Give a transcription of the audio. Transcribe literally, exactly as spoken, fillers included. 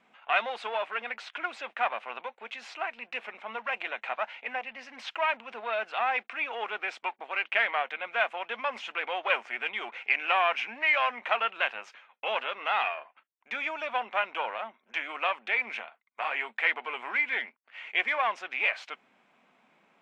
I'm also offering an exclusive cover for the book, which is slightly different from the regular cover in that it is inscribed with the words, "I pre-ordered this book before it came out and am therefore demonstrably more wealthy than you," in large neon-colored letters. Order now. Do you live on Pandora? Do you love danger? Are you capable of reading? If you answered yes to...